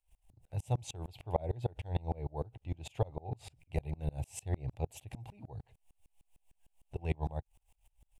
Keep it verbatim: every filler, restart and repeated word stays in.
as some service providers are turning away work due to struggles getting the necessary inputs to complete work. The labor market